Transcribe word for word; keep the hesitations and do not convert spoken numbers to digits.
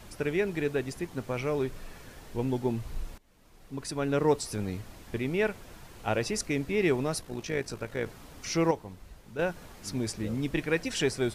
Австро-Венгрия, да, действительно, пожалуй, во многом максимально родственный пример. А Российская империя у нас получается такая в широком, да, смысле, не прекратившая свою